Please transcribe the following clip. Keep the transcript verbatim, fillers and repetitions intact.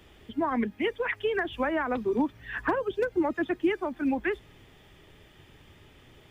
مجموعه من البنات وحكينا شويه على الظروف. هاو باش نسمعوا تشكياتهم في المباشر.